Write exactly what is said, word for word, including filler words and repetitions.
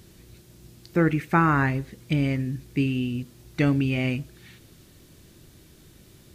thirty-five in the Daumier